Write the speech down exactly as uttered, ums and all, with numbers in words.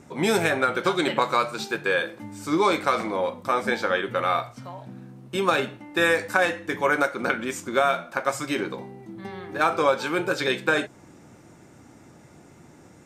ミュンヘンなんて特に爆発しててすごい数の感染者がいるから、今行って帰ってこれなくなるリスクが高すぎると、うん、であとは自分たちが行きたい